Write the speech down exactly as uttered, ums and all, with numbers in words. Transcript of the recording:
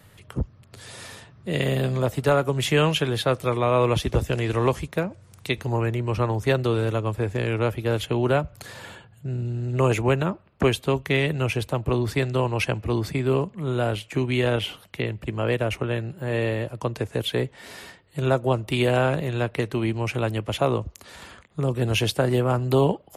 En la citada comisión se les ha trasladado la situación hidrológica, que como venimos anunciando desde la Confederación Hidrográfica del Segura, no es buena, puesto que no se están produciendo o no se han producido las lluvias que en primavera suelen eh, acontecerse en la cuantía en la que tuvimos el año pasado, lo que nos está llevando